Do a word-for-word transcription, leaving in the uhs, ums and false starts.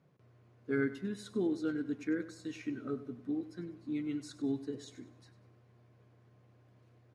There are two schools under the jurisdiction of the Bulletin Union School District.